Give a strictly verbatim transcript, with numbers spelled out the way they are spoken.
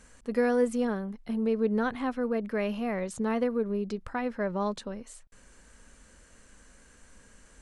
The girl is young, and we would not have her wed gray hairs, neither would we deprive her of all choice.